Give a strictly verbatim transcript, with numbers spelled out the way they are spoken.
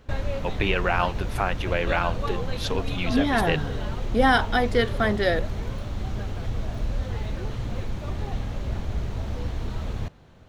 or be around and find your way around and sort of use yeah. everything. Yeah, I did find it